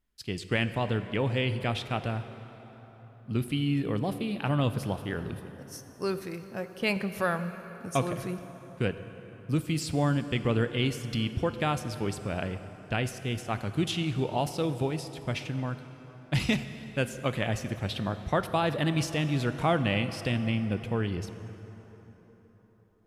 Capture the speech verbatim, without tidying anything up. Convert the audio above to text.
His grandfather, Yohei Higashikata. Luffy or Luffy? I don't know if it's Luffy or Luffy. It's Luffy. I can't confirm. It's okay. Luffy. Good. Luffy's sworn big brother Ace D. Portgas is voiced by Daisuke Sakaguchi, who also voiced question mark. That's okay, I see the question mark. Part five enemy stand user Carne, stand name Notorious.